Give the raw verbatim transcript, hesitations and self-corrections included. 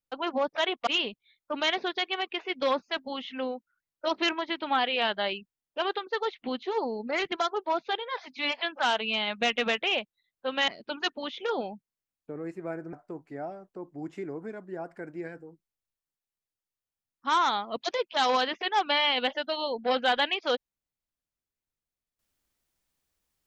में बहुत सारी पड़ी, तो मैंने सोचा कि मैं किसी दोस्त से पूछ लूं। तो फिर मुझे तुम्हारी याद आई। क्या मैं तुमसे कुछ पूछूं? मेरे दिमाग में बहुत सारी ना सिचुएशंस आ रही हैं बैठे बैठे, तो मैं तुमसे पूछ लूं। चलो इसी बारे तुम तो क्या, तो पूछ ही लो फिर, अब याद कर दिया है तो। हाँ, पता है क्या हुआ? जैसे ना मैं वैसे तो बहुत ज्यादा नहीं सोच